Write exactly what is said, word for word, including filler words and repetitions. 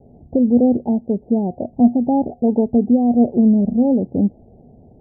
tulburări asociate. Așadar, logopedia are un rol esențial